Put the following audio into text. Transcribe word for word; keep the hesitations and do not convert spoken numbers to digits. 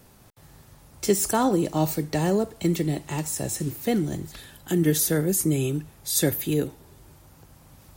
Tiscali offered dial-up internet access in Finland under service name SurfU.